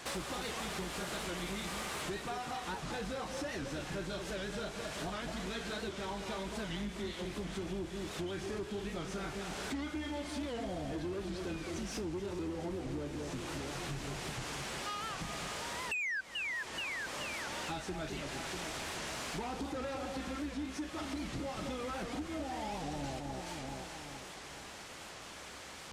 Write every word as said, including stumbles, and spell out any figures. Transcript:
Ce soir épique, donc ça après-midi, départ à treize heures seize, treize heures seize, on a un petit break là de quarante à quarante-cinq minutes et on compte sur vous pour rester autour du bassin. Que d'émotion! Et je vois juste un petit souvenir de Laurent Lourdes ici. Ah, c'est magique. Bon, à tout à l'heure, un petit peu de musique, c'est parti, trois, deux, un, tout le monde.